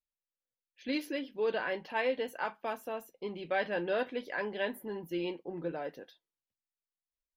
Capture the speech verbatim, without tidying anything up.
Schließlich wurde ein Teil des Abwassers in die weiter nördlich angrenzenden Seen umgeleitet.